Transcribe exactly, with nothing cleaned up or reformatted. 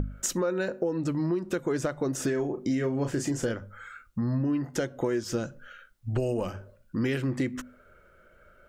semana onde muita coisa aconteceu e eu vou ser sincero, muita coisa boa, mesmo tipo